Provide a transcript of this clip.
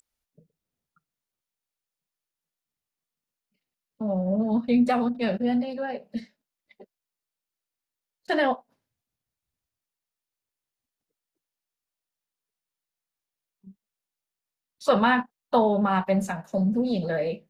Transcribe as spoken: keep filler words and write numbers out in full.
โอ้โฮยังจำวันเกิดเพื่อนได้ด้วยแสดงวส่วนมากโตมาเป็นสังคมผู้หญิงเลย